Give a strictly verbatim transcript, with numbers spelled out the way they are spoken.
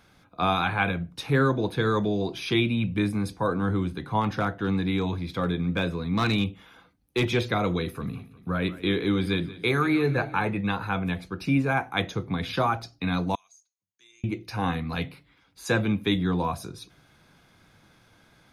Uh, I had a terrible, terrible, shady business partner who was the contractor in the deal. He started embezzling money. It just got away from me, right? right. It, it was an area that I did not have an expertise at. I took my shot and I lost big time, like seven figure losses.